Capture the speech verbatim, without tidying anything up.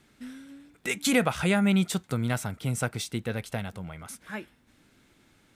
できれば早めにちょっと皆さん検索していただきたいなと思います。はい